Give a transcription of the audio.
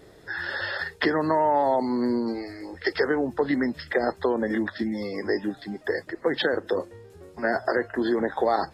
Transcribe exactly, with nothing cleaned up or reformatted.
che non ho mh, che, che avevo un po' dimenticato negli ultimi negli ultimi tempi. Poi certo una reclusione coatta